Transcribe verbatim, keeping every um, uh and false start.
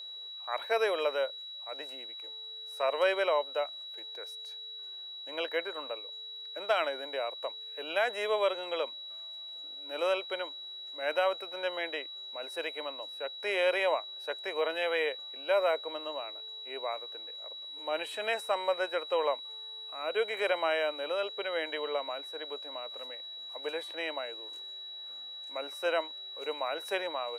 അർഹതയുള്ളത് അതിജീവിക്കും. Survival of the fittest നിങ്ങൾ കേട്ടിട്ടുണ്ടല്ലോ. എന്താണ് ഇതിൻ്റെ അർത്ഥം? എല്ലാ ജീവവർഗങ്ങളും നിലനിൽപ്പിനും മേധാവിത്വത്തിനും വേണ്ടി മത്സരിക്കുമെന്നും ശക്തിയേറിയവ ശക്തി കുറഞ്ഞവയെ ഇല്ലാതാക്കുമെന്നുമാണ് ഈ വാദത്തിൻ്റെ അർത്ഥം. മനുഷ്യനെ സംബന്ധിച്ചിടത്തോളം ആരോഗ്യകരമായ നിലനിൽപ്പിന് വേണ്ടിയുള്ള മത്സരബുദ്ധി മാത്രമേ അഭിലഷണീയമായതുള്ളൂ. മത്സരം ഒരു മാത്സര്യമാവരുത്.